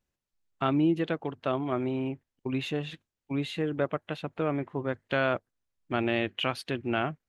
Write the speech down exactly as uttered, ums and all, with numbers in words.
আমি যেটা করতাম, আমি পুলিশের পুলিশের ব্যাপারটার সাথেও আমি খুব একটা মানে ট্রাস্টেড না।